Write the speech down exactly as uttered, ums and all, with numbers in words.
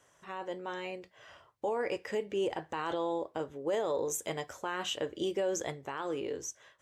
have in mind, or it could be a battle of wills and a clash of egos and values,